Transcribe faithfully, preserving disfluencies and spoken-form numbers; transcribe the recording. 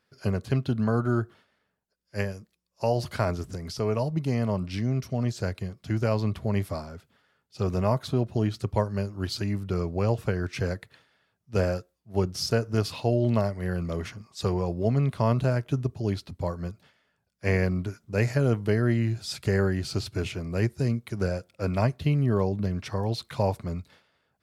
an attempted murder, and all kinds of things. So it all began on June twenty-second, two thousand twenty-five. So the Knoxville Police Department received a welfare check that would set this whole nightmare in motion. So a woman contacted the police department, and they had a very scary suspicion. They think that a nineteen-year-old named Charles Kaufman